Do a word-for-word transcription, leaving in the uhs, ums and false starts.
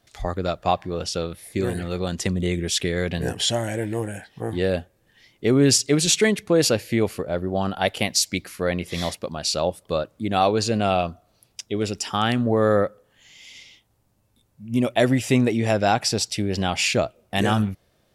part of that populace of feeling right. a little intimidated or scared. And yeah, I'm sorry, I didn't know that. Huh? Yeah, it was it was a strange place. I feel for everyone. I can't speak for anything else but myself. But you know, I was in a. It was a time where, you know, everything that you have access to is now shut, and yeah. I'm